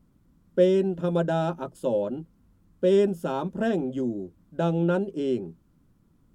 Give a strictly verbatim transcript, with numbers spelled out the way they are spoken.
เป็นธรรมดาอักษรเป็นสามแพร่งอยู่ดังนั้นเอง